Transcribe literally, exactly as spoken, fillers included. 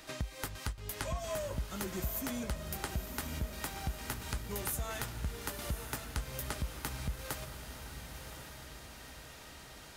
I know you feel. No sign.